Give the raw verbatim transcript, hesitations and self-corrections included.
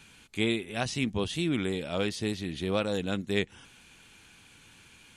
que hace imposible a veces llevar adelante